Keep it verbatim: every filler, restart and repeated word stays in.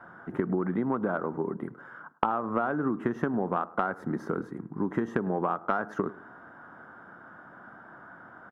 که بریدیم و در آوردیم. اول روکش موقت میسازیم. روکش موقت رو